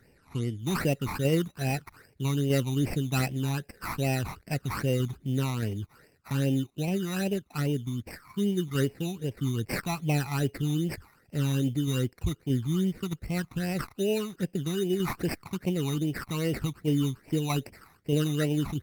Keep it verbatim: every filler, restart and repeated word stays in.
for this episode at learning revolution dot net slash episode nine. And while you're at it, I would be truly grateful if you would stop by iTunes and do a quick review for the podcast, or at the very least, just click on the rating stars. Hopefully you'll feel like the Learning Revolution